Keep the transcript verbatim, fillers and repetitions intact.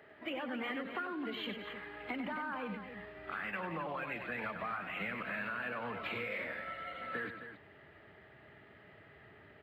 The other man who found the ship and died. I don't know anything about him, and I don't care. There's...